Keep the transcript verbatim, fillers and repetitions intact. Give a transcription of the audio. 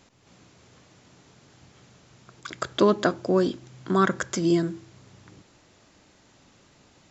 кто такой марк твен